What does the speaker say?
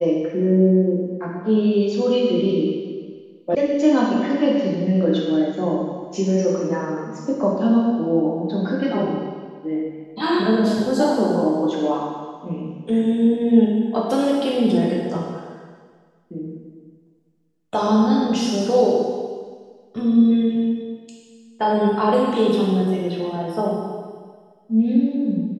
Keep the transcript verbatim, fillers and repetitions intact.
네, 그 악기 소리들이 쨍쨍하게 크게 듣는 걸 좋아해서 집에서 그냥 스피커 켜놓고 엄청 크게 들어요. 어. 네. 그러면서 콘서트 온 거 너무 좋아. 응, 음, 어떤 느낌인지 알겠다. 응, 나는 주로, 음, 나는 알앤비 장르 되게 좋아해서, 음,